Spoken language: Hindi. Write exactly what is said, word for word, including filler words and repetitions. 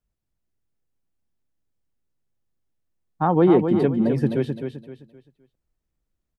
हाँ वही है कि जब नई सिचुएशन